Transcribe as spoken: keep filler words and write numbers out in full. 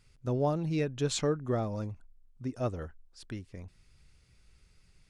The one he had just heard growling, the other speaking.